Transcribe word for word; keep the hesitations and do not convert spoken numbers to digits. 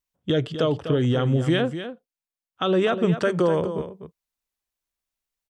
jak i ta, o której ja mówię, ale ja bym tego